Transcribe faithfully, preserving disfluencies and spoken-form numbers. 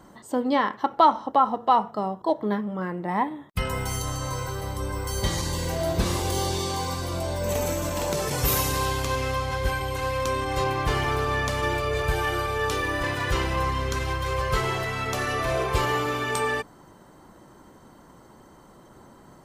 sau nhà hấp bao hấp bao hấp bao có cục nàng màn ra